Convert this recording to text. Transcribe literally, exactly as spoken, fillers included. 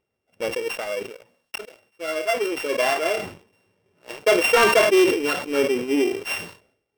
Don't take a shower here. So that wasn't so bad, right? So the shortcut is what maybe use.